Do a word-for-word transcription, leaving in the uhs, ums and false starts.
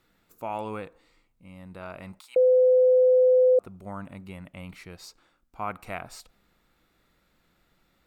follow it, and uh, and keep the Born Again Anxious podcast.